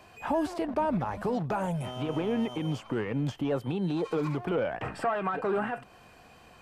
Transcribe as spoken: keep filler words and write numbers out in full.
Hosted by Michael Bang. The winning in Spain steers mainly on the play. Sorry, Michael, you have to...